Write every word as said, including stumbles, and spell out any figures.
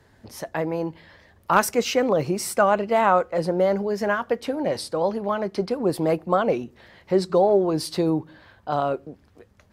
I mean, Oskar Schindler, he started out as a man who was an opportunist. All he wanted to do was make money. His goal was to uh,